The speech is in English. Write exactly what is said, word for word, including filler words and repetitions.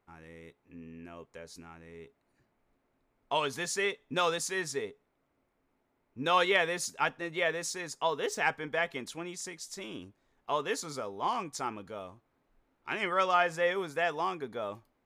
Not it. Nope, that's not it. Oh, is this it? No, this is it. No, yeah, this, I think, yeah, this is, oh, this happened back in twenty sixteen. Oh, this was a long time ago. I didn't realize that it was that long ago.